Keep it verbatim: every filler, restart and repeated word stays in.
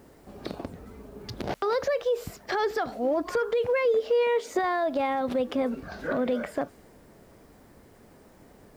It looks like he's supposed to hold something right here, so yeah, I'll make him holding something.